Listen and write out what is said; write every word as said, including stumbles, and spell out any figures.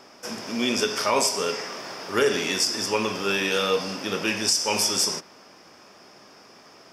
It means that Carlsberg really is, is one of the um, you know, biggest sponsors of